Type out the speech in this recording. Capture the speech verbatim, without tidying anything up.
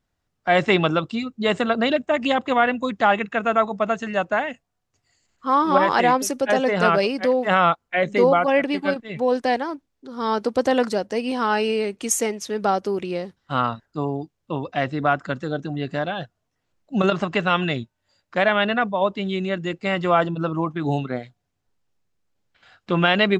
ऐसे ही मतलब कि जैसे लग, नहीं लगता कि आपके बारे में कोई टारगेट करता था, आपको पता चल जाता है। हाँ हाँ, वैसे आराम तो से पता ऐसे, लगता है हाँ तो भाई। दो ऐसे, हाँ ऐसे ही दो बात वर्ड भी करते कोई करते। बोलता है ना, हाँ तो पता लग जाता है कि हाँ ये किस सेंस में बात हो रही है। हाँ तो, तो ऐसे ही बात करते करते मुझे कह रहा है, मतलब सबके सामने ही कह रहा है, मैंने ना बहुत इंजीनियर देखे हैं जो आज मतलब रोड पे घूम रहे हैं, तो मैंने भी